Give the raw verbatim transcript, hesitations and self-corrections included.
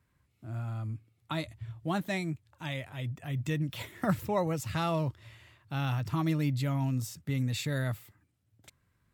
Um, I one thing I, I I didn't care for was how uh, Tommy Lee Jones, being the sheriff,